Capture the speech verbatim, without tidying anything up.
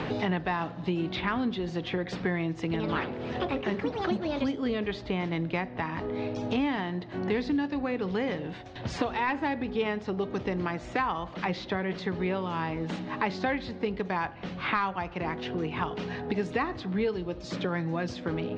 and about the challenges that you're experiencing in life. I completely, completely understand and get that. And there's another way to live. So as I began to look within myself, I started to realize, I started to think about how I could actually help, because that's really what the stirring was for me.